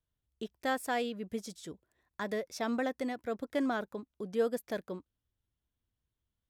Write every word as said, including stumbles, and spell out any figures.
ഇക്താസായി വിഭജിച്ചു, അത് ശമ്പളത്തിന് പ്രഭുക്കന്മാർക്കും ഉദ്യോഗസ്ഥർക്കും